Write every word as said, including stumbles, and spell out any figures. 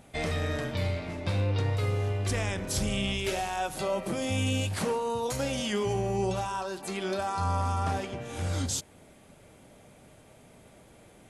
Den tid er forbi, kommer jo aldrig lag.